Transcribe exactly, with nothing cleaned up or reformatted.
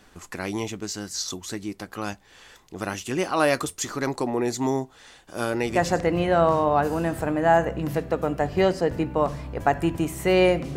v krajině, že by se sousedi takhle vraždili, ale jako s příchodem komunismu nejvíc. Que haya tenido alguna enfermedad infectocontagiosa tipo hepatitis C.